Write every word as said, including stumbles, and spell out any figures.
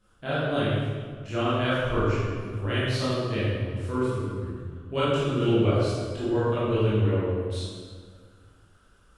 At length John F. Pershing, the grandson of Daniel the first Reuben, went to the Middle West to work on building railroads.